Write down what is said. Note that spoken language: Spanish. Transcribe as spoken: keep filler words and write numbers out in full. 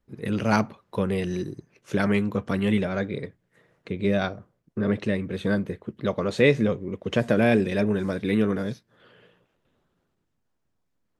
el rap con el flamenco español y la verdad que, que queda una mezcla impresionante. Escu- ¿Lo conocés? ¿Lo, lo escuchaste hablar del, del álbum El Madrileño alguna vez?